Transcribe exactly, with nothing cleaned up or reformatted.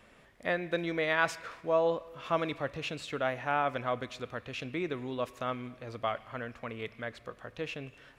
And then you may ask, well, how many partitions should I have, and how big should the partition be? The rule of thumb is about one hundred twenty-eight megs per partition.